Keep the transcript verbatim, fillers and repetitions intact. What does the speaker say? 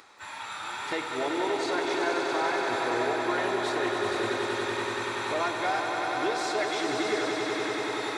Take one little section at a time and put all brand new staples in it. But I've got this section here